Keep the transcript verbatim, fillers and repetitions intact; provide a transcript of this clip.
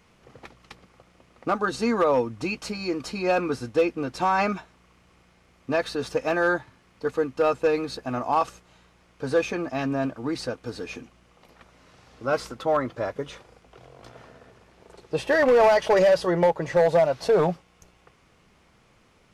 Number zero, D T and T M is the date and the time. Next is to enter different uh, things and an off position and then reset position. So that's the touring package. The steering wheel actually has some remote controls on it too.